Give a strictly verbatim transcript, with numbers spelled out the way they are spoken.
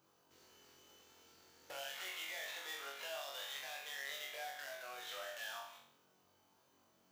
But I think you guys should be able to tell that you're not hearing any background noise right now.